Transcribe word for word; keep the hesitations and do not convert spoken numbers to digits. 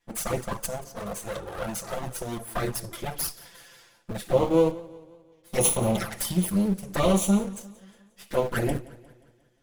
Zeitfaktor, sondern das ist gar so fein zum Clubs. Und ich glaube, jetzt von den Aktiven, die da sind, ich glaube,